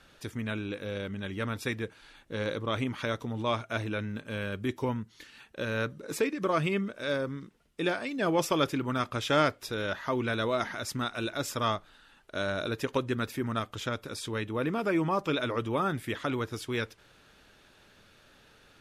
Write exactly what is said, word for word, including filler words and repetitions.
من من اليمن. سيد إبراهيم حياكم الله، أهلا بكم. سيد إبراهيم، إلى أين وصلت المناقشات حول لوائح أسماء الأسرى التي قدمت في مناقشات السويد، ولماذا يماطل العدوان في حل وتسوية